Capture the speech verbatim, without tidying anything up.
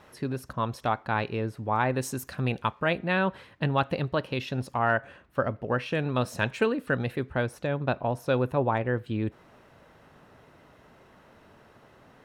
who this Comstock guy is, why this is coming up right now, and what the implications are for abortion, most centrally for mifepristone, but also with a wider view.